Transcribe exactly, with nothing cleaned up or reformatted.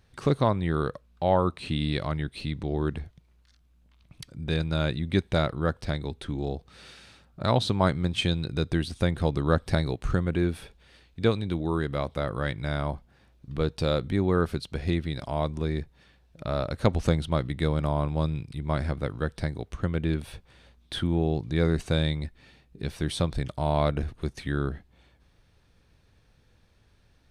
click on your R key on your keyboard, then uh, you get that rectangle tool. I also might mention that there's a thing called the rectangle primitive. You don't need to worry about that right now, but uh, be aware if it's behaving oddly. Uh, a couple things might be going on. One, you might have that rectangle primitive tool. The other thing, if there's something odd with your